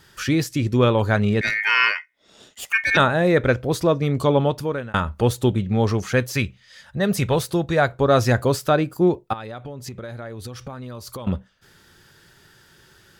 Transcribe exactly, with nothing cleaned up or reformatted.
V šiestich dueloch ani jeden. Skupina E je pred posledným kolom otvorená. Postúpiť môžu všetci. Nemci postúpia, ak porazia Kostariku a Japonci prehrajú so Španielskom.